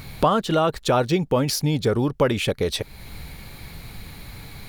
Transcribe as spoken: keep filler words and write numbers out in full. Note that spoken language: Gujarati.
પાંચ લાખ ચાર્જિંગ પોઇન્ટ્સની જરૂર પડી શકે છે.